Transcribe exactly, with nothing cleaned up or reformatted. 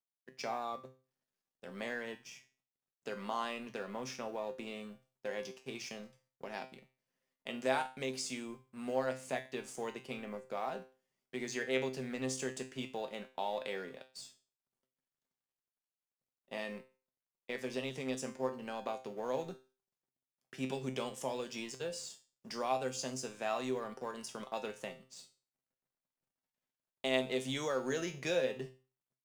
their job, their marriage, their mind, their emotional well-being, their education, what have you. And that makes you more effective for the kingdom of God because you're able to minister to people in all areas. And if there's anything that's important to know about the world, people who don't follow Jesus draw their sense of value or importance from other things. And if you are really good